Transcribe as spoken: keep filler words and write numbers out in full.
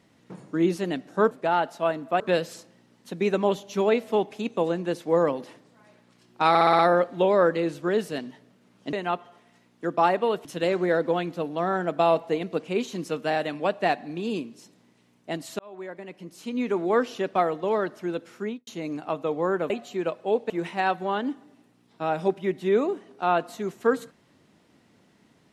reason and purpose of God. So I invite us to be the most joyful people in this world. Our Lord is risen. And open up your Bible. Today we are going to learn about the implications of that and what that means. And so we are going to continue to worship our Lord through the preaching of the Word. I invite you to open, if you have one, I uh, hope you do, uh, to First